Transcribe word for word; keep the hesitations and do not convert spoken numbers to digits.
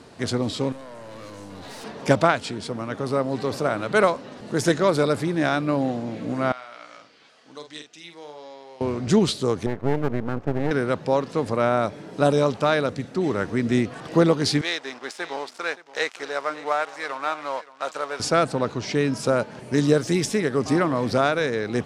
che se non sono capaci, insomma è una cosa molto strana, però queste cose alla fine hanno una, un obiettivo giusto, che è quello di mantenere il rapporto fra la realtà e la pittura, quindi quello che si vede in queste mostre è che le avanguardie non hanno attraversato la coscienza degli artisti, che continuano a usare le